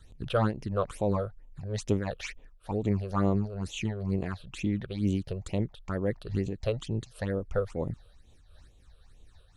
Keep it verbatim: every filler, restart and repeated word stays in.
The giant did not follow, and Mister Vetch, folding his arms and assuming an attitude of easy contempt, directed his attention to Sarah Purfoy.